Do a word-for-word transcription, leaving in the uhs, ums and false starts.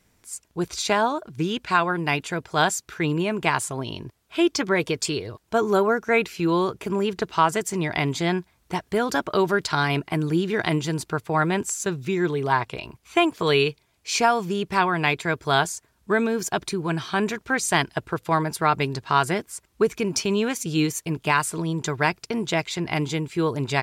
With Shell V-Power Nitro Plus Premium Gasoline. Hate to break it to you, but lower-grade fuel can leave deposits in your engine that build up over time and leave your engine's performance severely lacking. Thankfully, Shell V-Power Nitro Plus removes up to one hundred percent of performance-robbing deposits with continuous use in gasoline direct injection engine fuel injection